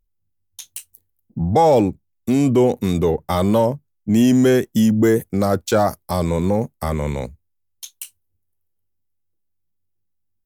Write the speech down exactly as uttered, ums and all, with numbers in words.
Bọọlụ ndụ ndụ anọ n'ime igbe na-acha anụnụ anụnụ.